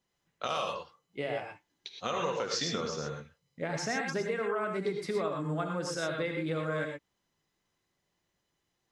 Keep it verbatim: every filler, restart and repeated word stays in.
Oh. Yeah. I don't know if I've seen those then. Yeah, Sam's, they did a run. They did two of them. One was uh, Baby Yoda.